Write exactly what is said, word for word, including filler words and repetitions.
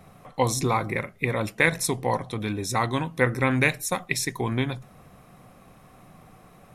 Oslager era il terzo porto dell'esagono per grandezza e secondo in attività.